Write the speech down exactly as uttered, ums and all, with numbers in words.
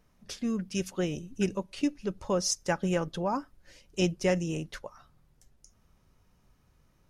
Club d'Ivry, il occupe le poste d'arrière droit et d'ailier droit.